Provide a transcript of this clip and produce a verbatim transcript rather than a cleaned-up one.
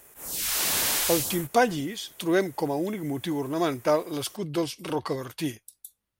Al timpà llis trobem com a únic motiu ornamental l'escut dels Rocabertí.